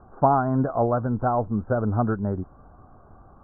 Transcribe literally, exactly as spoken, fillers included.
Find eleven thousand seven hundred eighty.